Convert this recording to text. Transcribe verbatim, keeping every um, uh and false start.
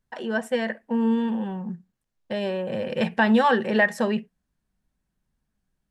iba a ser un eh, español, el arzobispo.